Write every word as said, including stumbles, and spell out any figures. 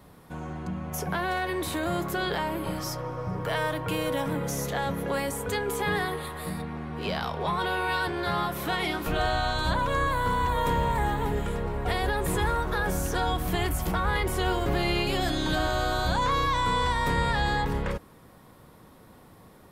Turning truth to lies, gotta get up, stop wasting time. Yeah, I wanna run off and fly, and I tell myself it's fine to be alone.